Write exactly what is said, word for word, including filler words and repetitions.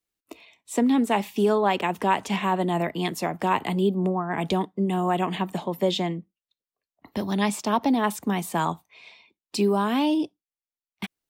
Sometimes I feel like I've got to have another answer. I've got, I need more. I don't know. I don't have the whole vision. But when I stop and ask myself, do I